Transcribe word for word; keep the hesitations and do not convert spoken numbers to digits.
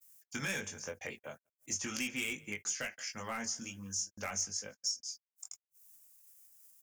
The mode of their paper is to alleviate the extraction of isolines and isosurfaces.